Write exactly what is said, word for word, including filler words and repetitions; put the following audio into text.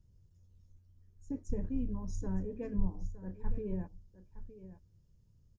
Cette série lança également sa carrière.